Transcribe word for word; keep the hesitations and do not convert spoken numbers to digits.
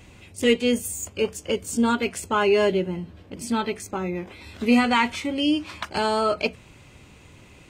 So it is, it's it's not expired even. It's not expired. We have actually uh,